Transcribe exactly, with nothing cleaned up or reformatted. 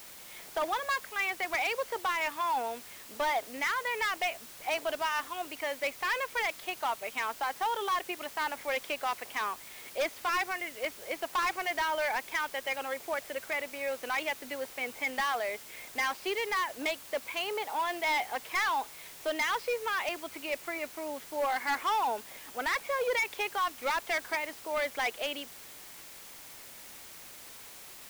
So one of my clients, they were able to buy a home, but now they're not able to buy a home because they signed up for that kickoff account. So I told a lot of people to sign up for the kickoff account. It's five hundred. It's, it's a five hundred dollar account that they're going to report to the credit bureaus, and all you have to do is spend ten dollars. Now, she did not make the payment on that account, so now she's not able to get pre-approved for her home. When I tell you that kickoff dropped her credit scores like eighty.